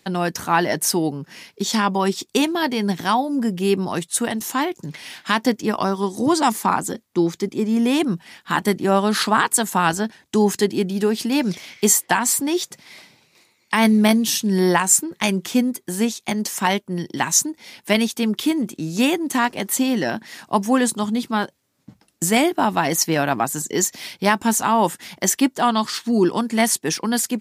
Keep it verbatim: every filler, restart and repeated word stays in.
neutral erzogen. Ich habe euch immer den Raum gegeben, euch zu entfalten. Hattet ihr eure rosa Phase, durftet ihr die leben. Hattet ihr eure schwarze Phase, durftet ihr die durchleben. Ist das nicht ein Menschen lassen, ein Kind sich entfalten lassen? Wenn ich dem Kind jeden Tag erzähle, obwohl es noch nicht mal selber weiß, wer oder was es ist, ja, pass auf, es gibt auch noch schwul und lesbisch und es gibt